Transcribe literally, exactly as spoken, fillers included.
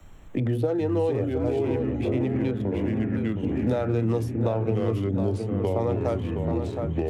E, güzel yanı o ya. Her şeyini, şeyini biliyorsun. Şeyini biliyorsun. Nerede nasıl davranılır. Nerede nasıl davranılır. Sana karşı, sana karşı.